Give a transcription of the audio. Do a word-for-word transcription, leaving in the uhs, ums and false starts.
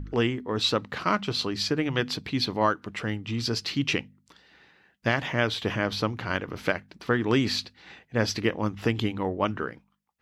subtly or subconsciously sitting amidst a piece of art portraying Jesus' teaching. That has to have some kind of effect. At the very least, it has to get one thinking or wondering.